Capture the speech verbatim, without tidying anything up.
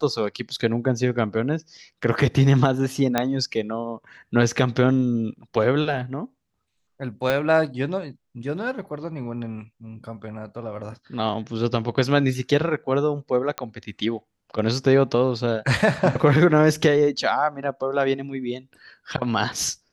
o equipos que nunca han sido campeones, creo que tiene más de cien años que no, no es campeón Puebla, ¿no? El Puebla, yo no, yo no recuerdo ningún en un campeonato, la verdad. No, pues yo tampoco. Es más, ni siquiera recuerdo un Puebla competitivo. Con eso te digo todo. O sea, no recuerdo una vez que haya dicho, ah, mira, Puebla viene muy bien. Jamás.